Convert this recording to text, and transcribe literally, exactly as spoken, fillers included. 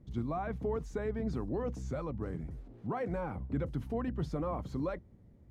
July fourth savings are worth celebrating. Right now, get up to forty percent off select